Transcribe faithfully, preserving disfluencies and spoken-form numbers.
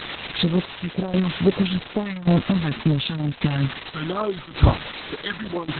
przywódcy krajów wykorzystają obecny szanse.